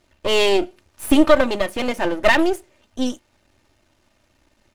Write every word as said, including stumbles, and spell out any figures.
eh, cinco nominaciones a los Grammys y